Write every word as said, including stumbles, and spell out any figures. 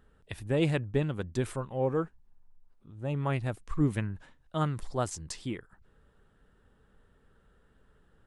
If they had been of a different order, they might have proven unpleasant here.